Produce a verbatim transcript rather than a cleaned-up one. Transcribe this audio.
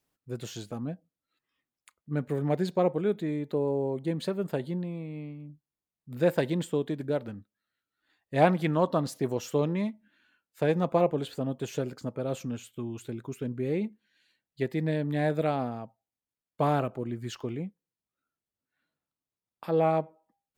Δεν το συζητάμε. Με προβληματίζει πάρα πολύ ότι το Game επτά θα γίνει... δεν θα γίνει στο τι ντι Garden. Εάν γινόταν στη Βοστόνη, θα έδινα πάρα πολλές πιθανότητες στους Celtics να περάσουν στους τελικούς του N B A, γιατί είναι μια έδρα πάρα πολύ δύσκολη. Αλλά